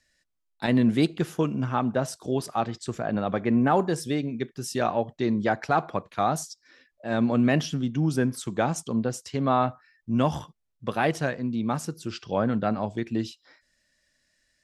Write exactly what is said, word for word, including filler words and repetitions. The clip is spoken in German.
einen Weg gefunden haben, das großartig zu verändern. Aber genau deswegen gibt es ja auch den Ja klar Podcast ähm, und Menschen wie du sind zu Gast, um das Thema noch breiter in die Masse zu streuen und dann auch wirklich